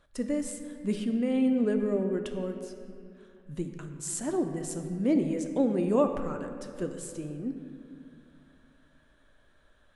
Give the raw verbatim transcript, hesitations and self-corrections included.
To this, the humane liberal retorts, "The unsettledness of many is only your product, Philistine."